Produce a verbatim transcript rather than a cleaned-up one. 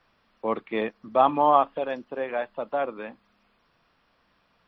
porque vamos a hacer entrega esta tarde